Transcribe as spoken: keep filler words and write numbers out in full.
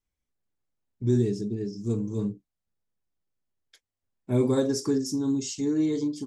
Beleza, beleza. Vamos, vamos. Aí eu guardo as coisas assim na mochila e a gente